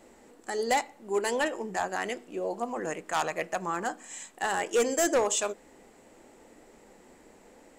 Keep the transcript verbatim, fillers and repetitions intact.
നല്ല ഗുണങ്ങൾ ഉണ്ടാകാനും യോഗമുള്ള ഒരു കാലഘട്ടമാണ്. എന്ത് ദോഷം